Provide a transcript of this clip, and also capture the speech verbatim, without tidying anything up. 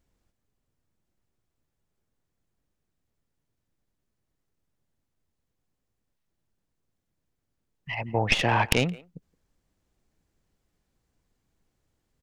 É bom charque, hein?